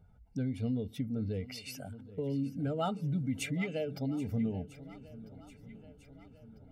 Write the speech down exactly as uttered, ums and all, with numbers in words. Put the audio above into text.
negentihonderdziebenundsechzig. Und wir waren du mit Schwiegereltern aufgenommen.